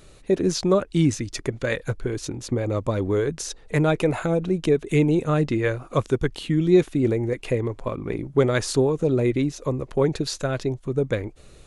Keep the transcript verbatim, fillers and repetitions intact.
It is not easy to convey a person's manner by words, and I can hardly give any idea of the peculiar feeling that came upon me when I saw the ladies on the point of starting for the bank.